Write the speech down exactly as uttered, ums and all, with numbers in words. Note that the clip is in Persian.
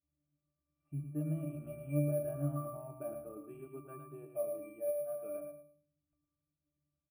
سیستم ایمنی بدن آنها به اندازه گذشته قابلیت ندارد.